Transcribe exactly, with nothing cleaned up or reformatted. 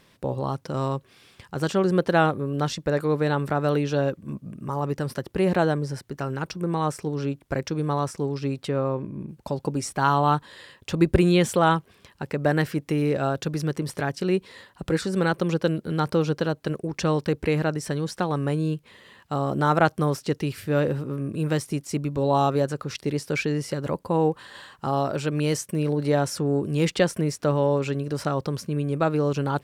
pohľad. A začali sme teda, naši pedagógovia nám vraveli, že mala by tam stať priehrada, my sa spýtali, na čo by mala slúžiť, prečo by mala slúžiť, koľko by stála, čo by priniesla, aké benefity, čo by sme tým strátili. A prišli sme na, tom, že ten, na to, že teda ten účel tej priehrady sa neustále mení. Návratnosť tých investícií by bola viac ako štyristošesťdesiat rokov, že miestni ľudia sú nešťastní z toho, že nikto sa o tom s nimi nebavil, že na,